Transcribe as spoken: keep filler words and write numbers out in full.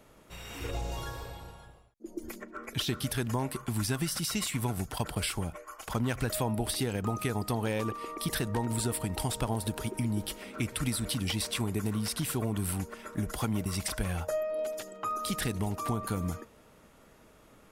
Chez KeyTrade Bank, vous investissez suivant vos propres choix. Première plateforme boursière et bancaire en temps réel, KeyTrade Bank vous offre une transparence de prix unique et tous les outils de gestion et d'analyse qui feront de vous le premier des experts. keytrade bank point com